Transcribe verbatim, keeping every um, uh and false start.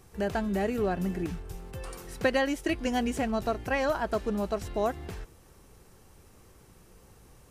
datang dari luar negeri. Sepeda listrik dengan desain motor trail ataupun motor sport